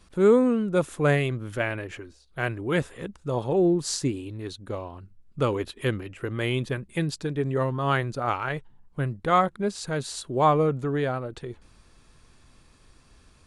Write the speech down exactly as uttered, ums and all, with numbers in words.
Soon the flame vanishes, and with it the whole scene is gone, though its image remains an instant in your mind's eye when darkness has swallowed the reality.